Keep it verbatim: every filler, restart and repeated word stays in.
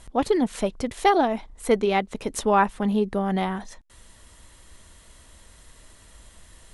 "What an affected fellow," said the advocate's wife when he had gone out.